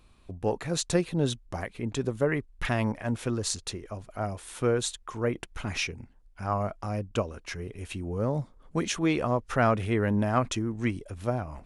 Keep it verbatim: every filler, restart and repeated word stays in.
The book has taken us back into the very pang and felicity of our first great passion, our idolatry, if you will, which we are proud here and now to re-avow.